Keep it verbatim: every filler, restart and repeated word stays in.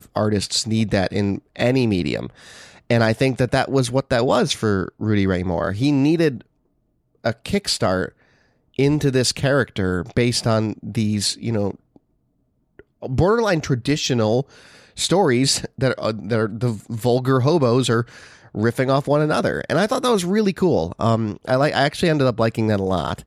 artists need that in any medium. And I think that that was what that was for Rudy Ray Moore. He needed a kickstart into this character based on these, you know, borderline traditional stories that are, that are the vulgar hobos are riffing off one another. And I thought that was really cool. Um, I like, I actually ended up liking that a lot.